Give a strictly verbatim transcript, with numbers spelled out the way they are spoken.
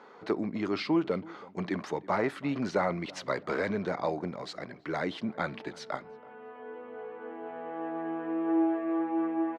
um ihre Schultern, und im Vorbeifliegen sahen mich zwei brennende Augen aus einem bleichen Antlitz an.